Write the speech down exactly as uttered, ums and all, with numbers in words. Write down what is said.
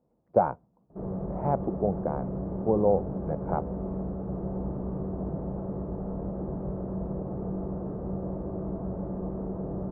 จากแทบทุกวงการทั่วโลกนะครับ